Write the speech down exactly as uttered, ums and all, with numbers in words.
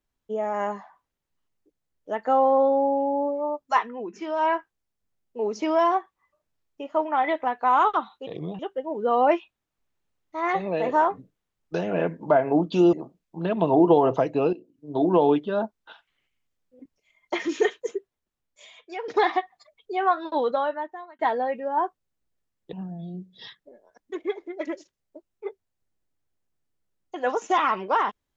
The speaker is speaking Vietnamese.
Thì à, là câu bạn ngủ chưa? Ngủ chưa? Thì không nói được là có, vì Vậy má, lúc đấy ngủ rồi. Ha, đáng phải lẽ không? đáng lẽ bạn ngủ chưa, nếu mà ngủ rồi là phải gửi ngủ rồi chứ. Nhưng mà nhưng mà ngủ rồi mà sao mà trả lời được? Trời, Nó xàm quá à.